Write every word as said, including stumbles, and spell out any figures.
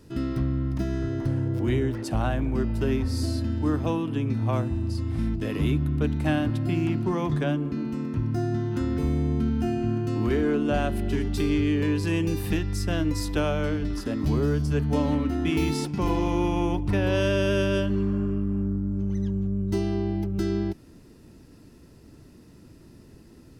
We're time, we're place, we're holding hearts that ache but can't be broken. We're laughter, tears in fits and starts, and words that won't be spoken.